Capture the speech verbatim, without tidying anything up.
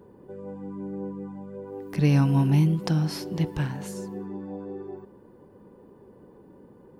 Creo momentos de paz.